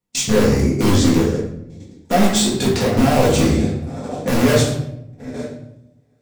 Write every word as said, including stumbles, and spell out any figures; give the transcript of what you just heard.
day easier. Thanks to technology, and yes,